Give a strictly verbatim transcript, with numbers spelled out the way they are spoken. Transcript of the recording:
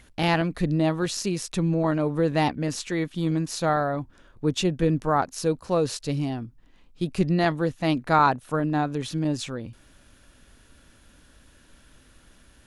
Adam could never cease to mourn over that mystery of human sorrow which had been brought so close to him. He could never thank God for another's misery.